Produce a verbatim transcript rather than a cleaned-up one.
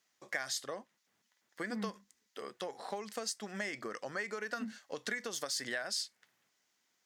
το κάστρο που είναι mm. το, το, το Holdfast του Maegor. Ο Maegor ήταν mm. ο τρίτος βασιλιάς